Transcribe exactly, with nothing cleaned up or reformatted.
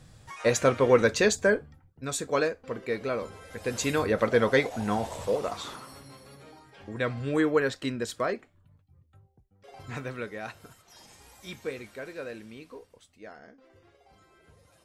Star Power de Chester. No sé cuál es, porque claro, está en chino y aparte no caigo. No jodas. Una muy buena skin de Spike. Me han desbloqueado. Hipercarga del Mico. Hostia, eh.